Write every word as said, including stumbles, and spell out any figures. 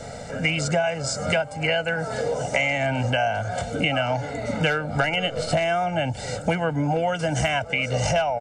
These guys got together and, uh, you know, they're bringing it to town, and we were more than happy to help.